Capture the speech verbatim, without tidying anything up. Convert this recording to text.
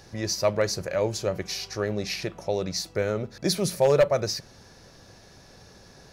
be a subrace of elves who have extremely shit quality sperm. This was followed up by the